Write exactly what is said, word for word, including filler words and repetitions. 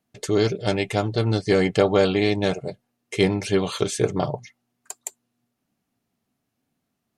Aethwyr yn eu camddefnyddio i dawelu eu nerfau cyn rhyw achlysur mawr.